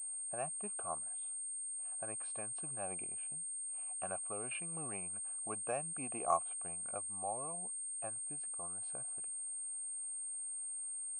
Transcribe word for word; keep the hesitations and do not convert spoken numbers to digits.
an active commerce, an extensive navigation, and a flourishing marine would then be the offspring of moral and physical necessity.